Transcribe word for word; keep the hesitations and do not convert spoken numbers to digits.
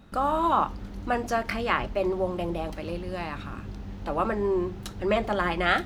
ก็มันจะขยายเป็นวงแดงๆไปเรื่อยๆอะค่ะแต่ว่ามันมันไม่อันตรายนะ